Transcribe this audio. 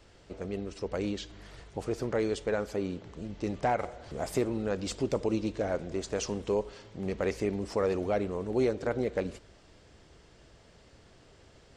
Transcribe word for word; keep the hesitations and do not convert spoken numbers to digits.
También nuestro país ofrece un rayo de esperanza y intentar hacer una disputa política de este asunto me parece muy fuera de lugar y no, no voy a entrar ni a calificar.